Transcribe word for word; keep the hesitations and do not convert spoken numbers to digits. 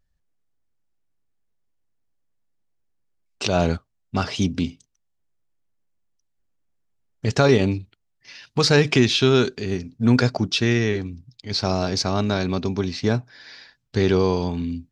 Claro, más hippie. Está bien. Vos sabés que yo eh, nunca escuché esa, esa banda del Matón Policía, pero mm,